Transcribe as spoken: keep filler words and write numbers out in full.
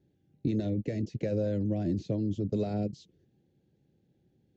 you know, getting together and writing songs with the lads.